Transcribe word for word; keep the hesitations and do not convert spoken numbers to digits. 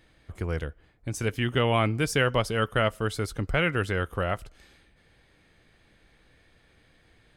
calculator. Instead, if you go on this Airbus aircraft versus competitors' aircraft,